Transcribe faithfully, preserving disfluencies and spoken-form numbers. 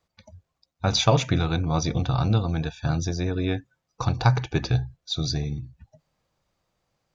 Als Schauspielerin war sie unter anderem in der Fernsehserie "Kontakt bitte" zu sehen.